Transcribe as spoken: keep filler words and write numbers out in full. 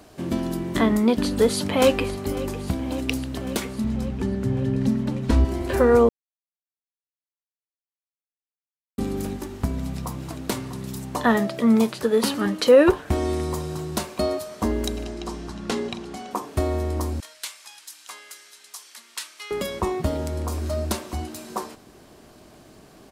and knit this peg, purl, and knit this one too.